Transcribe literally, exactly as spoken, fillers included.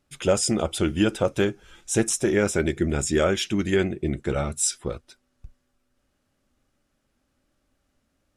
Klassen absolviert hatte, setzte er seine Gymnasialstudien in Graz fort.